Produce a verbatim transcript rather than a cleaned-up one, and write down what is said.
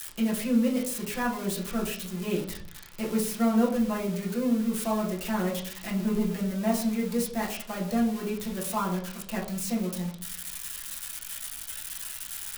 In a few minutes the travellers approached the gate. It was thrown open by a dragoon who followed the carriage, and who had been the messenger dispatched by Dunwoodie to the father of Captain Singleton.